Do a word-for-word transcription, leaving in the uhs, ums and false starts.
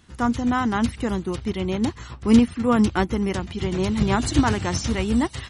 tantana na ny fitoeran-doam-pirenena hoy ny filohan'ny antenimieram-pirenena ny antso ny malagasy irahina